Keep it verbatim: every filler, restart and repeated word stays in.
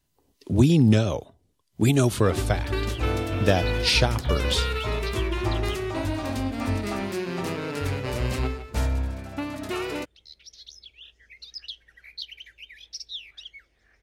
we know, we know for a fact that shoppers